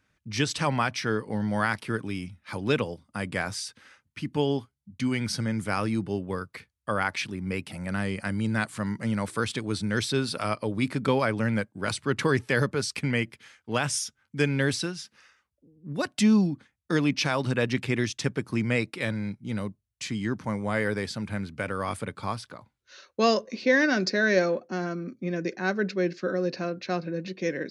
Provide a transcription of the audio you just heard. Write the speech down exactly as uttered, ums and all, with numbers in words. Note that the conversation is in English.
just how much, or, or more accurately, how little, I guess, people doing some invaluable work are actually making. And I, I mean that from, you know, first it was nurses. Uh, a week ago, I learned that respiratory therapists can make less than nurses. What do early childhood educators typically make? And, you know, to your point, why are they sometimes better off at a Costco? Well, here in Ontario, um, you know, the average wage for early childhood educators